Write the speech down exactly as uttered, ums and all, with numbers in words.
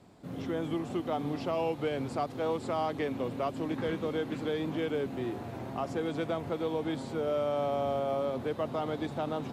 ჩვენ ზურგს უკან მუშაობენ სატყეო სააგენტოს, დაცული ტერიტორიების რეინჯერები, ასევე ზედამხედველობის დეპარტამენტის თანამშრომლები.